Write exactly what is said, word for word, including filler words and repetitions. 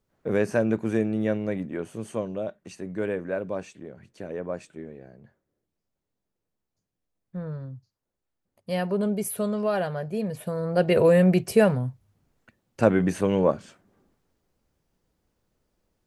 Ve sen de kuzeninin yanına gidiyorsun. Sonra işte görevler başlıyor. Hikaye başlıyor yani. Hmm. Yani bunun bir sonu var ama değil mi? Sonunda bir oyun bitiyor mu? Tabii bir sonu var.